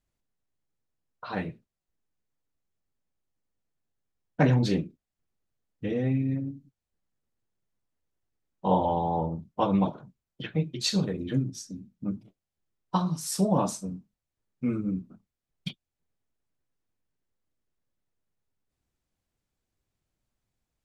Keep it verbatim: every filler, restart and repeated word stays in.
はい。あ、日本人。ええ、ああ、あ、まあ、意外に一度でいるんですね。うん、あ、そうなんですね。うん。